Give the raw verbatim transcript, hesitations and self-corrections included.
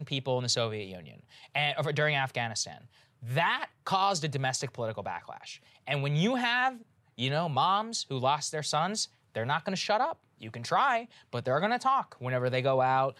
people in the Soviet Union and or during Afghanistan. That caused a domestic political backlash. And when you have, you know, moms who lost their sons, they're not going to shut up. You can try, but they're going to talk whenever they go out